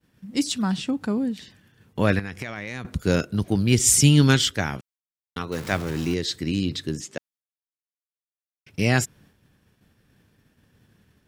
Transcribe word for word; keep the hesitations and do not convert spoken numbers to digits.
Isso te machuca hoje? Olha, naquela época, no comecinho machucava. Não aguentava ler as críticas e tal. Essa